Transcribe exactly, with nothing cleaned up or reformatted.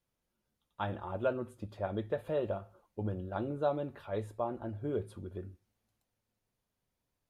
Ein Adler nutzt die Thermik der Felder, um in langsamen Kreisbahnen an Höhe zu gewinnen.